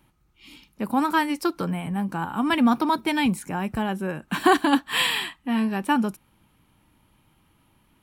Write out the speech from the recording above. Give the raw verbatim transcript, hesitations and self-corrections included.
で、こんな感じでちょっとね、なんかあんまりまとまってないんですけど、相変わらず。なんかちゃんと